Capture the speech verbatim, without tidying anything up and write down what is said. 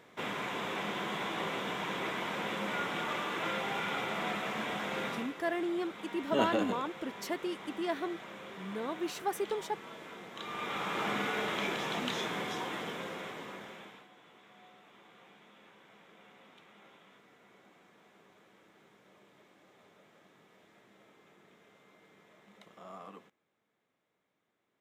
किं करणीयम् इति भवान् मां पृच्छति इति अहं न विश्वसितुं शक्नोमि।